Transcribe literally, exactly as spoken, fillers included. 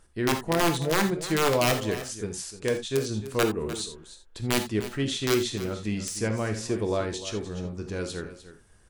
It requires more material objects than sketches and photos to meet the appreciation of these semi-civilized children of the desert.